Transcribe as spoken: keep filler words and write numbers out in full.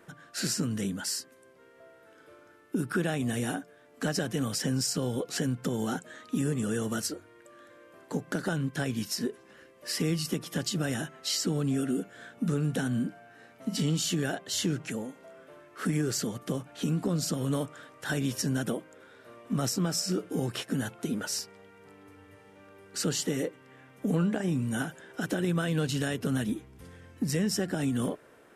進んでいます。ウクライナやガザでの戦争戦闘は言うに及ばず、国家間対立、政治的立場や思想による分断、人種や宗教、富裕層と貧困層の対立など、ますます大きくなっています。そしてオンラインが当たり前の時代となり、全世界の